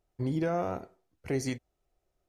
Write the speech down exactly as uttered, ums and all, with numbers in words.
Nida, Präsident